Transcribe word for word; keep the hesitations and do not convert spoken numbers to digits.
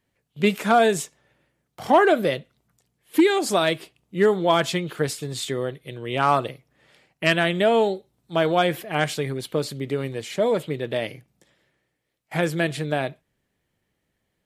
because part of it feels like you're watching Kristen Stewart in reality. And I know my wife, Ashley, who was supposed to be doing this show with me today, has mentioned that